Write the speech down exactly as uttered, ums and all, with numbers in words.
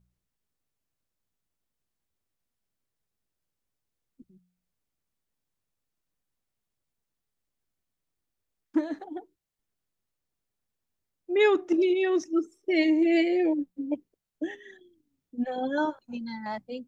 Meu Deus do céu! Não, menina, tem